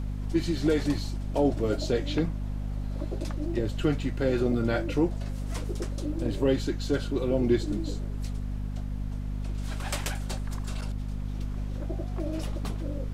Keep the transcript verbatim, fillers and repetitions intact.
This is Leslie's old bird section. He has twenty pairs on the natural and is very successful at a long distance.